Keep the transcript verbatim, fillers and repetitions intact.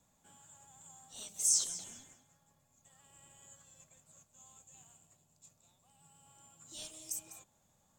حفظ شدم. یه روز